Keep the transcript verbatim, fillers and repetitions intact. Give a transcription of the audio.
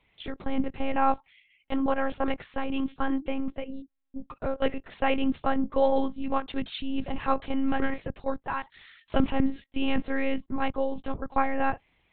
your plan to pay it off? And what are some exciting, fun things that you, uh, like exciting, fun goals you want to achieve, and how can money support that? Sometimes the answer is my goals don't require that.